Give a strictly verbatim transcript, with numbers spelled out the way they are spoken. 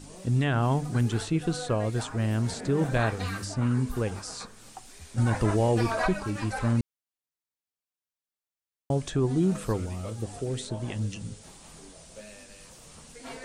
And now, when Josephus saw this ram still battering the same place, and that the wall would quickly be thrown to elude for a while the force of the engine,